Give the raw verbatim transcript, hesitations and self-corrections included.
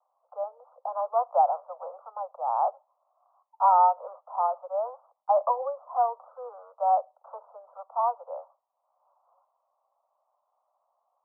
weekends, and I loved that. I was away from my dad. Um, it was positive. I always held true that Christians were positive.